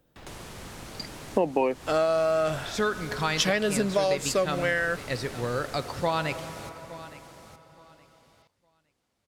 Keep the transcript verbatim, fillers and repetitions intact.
Oh boy. Uh, Certain kinds China's of cancer, involved they become, somewhere. as it were, a chronic